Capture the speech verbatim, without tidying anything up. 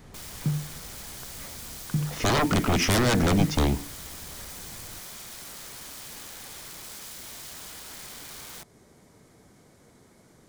Фильм «Приключения для детей».